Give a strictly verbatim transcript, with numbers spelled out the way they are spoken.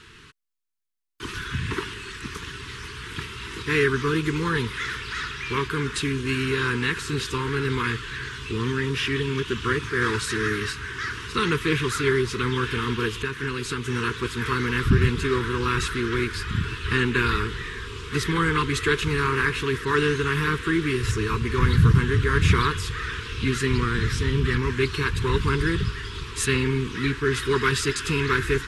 Hey everybody, good morning. Welcome to the uh, next installment in my long-range shooting with the brake barrel series. It's not an official series that I'm working on, but it's definitely something that I put some time and effort into over the last few weeks. And uh, this morning I'll be stretching it out actually farther than I have previously. I'll be going for one hundred yard shots using my same Gammo Big Cat twelve hundred, same Leapers four by sixteen by fifteen.